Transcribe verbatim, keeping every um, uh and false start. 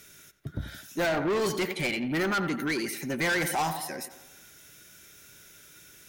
There are rules dictating minimum degrees for the various officers.